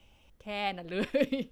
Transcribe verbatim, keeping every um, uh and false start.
แค่นั้นเลย